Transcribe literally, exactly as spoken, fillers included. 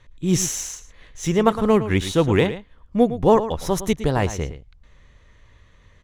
ইচ, চিনেমাখনৰ দৃশ্যবোৰে মোক বৰ অস্বস্তিত পেলাইছে।